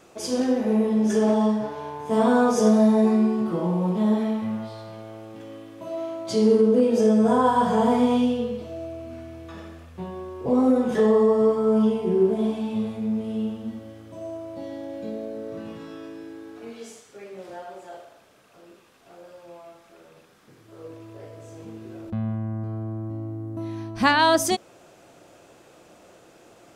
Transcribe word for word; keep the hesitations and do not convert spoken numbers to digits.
Turns a thousand corners, two beams of light, one for you and me. You just bring the levels up a, a little more for both, like the same. House